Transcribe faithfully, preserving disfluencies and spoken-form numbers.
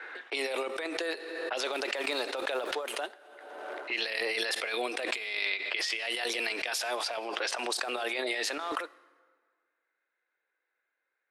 Y de repente hace cuenta que alguien le toca la puerta y, le, y les pregunta que, que si hay alguien en casa, o sea, están buscando a alguien, y ella dice, no, creo